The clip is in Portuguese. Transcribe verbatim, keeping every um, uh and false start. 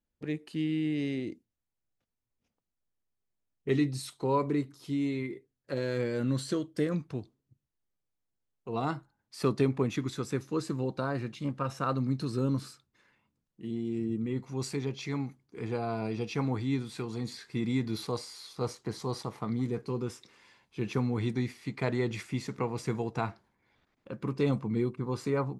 Sobre que. Ele descobre que é, no seu tempo lá, seu tempo antigo, se você fosse voltar, já tinha passado muitos anos e meio que você já tinha já, já tinha morrido, seus entes queridos, suas, suas pessoas, sua família, todas já tinham morrido e ficaria difícil para você voltar. É pro tempo, meio que você ia